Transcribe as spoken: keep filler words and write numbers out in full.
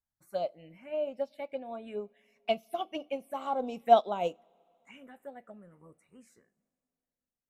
sudden, hey, just checking on you. And something inside of me felt like, dang, I feel like I'm in a rotation.